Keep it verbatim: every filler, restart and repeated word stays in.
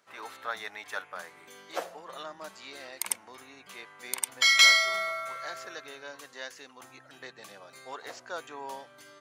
कि उस तरह ये नहीं चल पाएगी। एक और अलामत ये है कि मुर्गी के पेट में दर्द होगा और ऐसे लगेगा कि जैसे मुर्गी अंडे देने वाली, और इसका जो